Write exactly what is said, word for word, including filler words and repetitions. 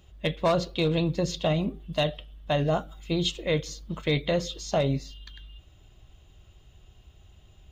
It was during this time that Pella reached its greatest size.